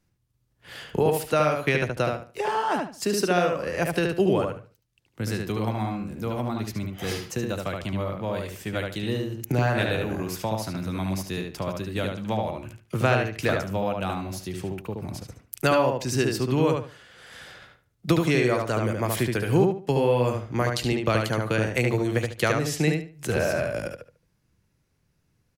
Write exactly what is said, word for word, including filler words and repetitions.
Och ofta sker detta ja, sådär efter ett år. Precis, då har man, då har man liksom inte tid att varken vara, vara i fyrverkeri nej, eller nej, orosfasen, utan man måste ta ett, göra ett val. Verkligen. För att vardagen måste ju fortgå på något sätt. Ja, precis. Och då, då sker ju allt det här med man flyttar ihop och man knibbar kanske en gång i veckan i snitt.